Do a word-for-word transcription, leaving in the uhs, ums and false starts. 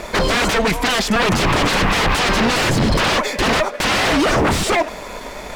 we flash more.